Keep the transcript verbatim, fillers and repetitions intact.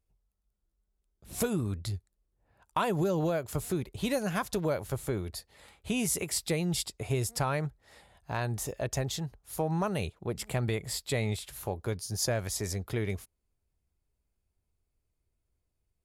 food. I will work for food. He doesn't have to work for food. He's exchanged his time and attention for money, which can be exchanged for goods and services, including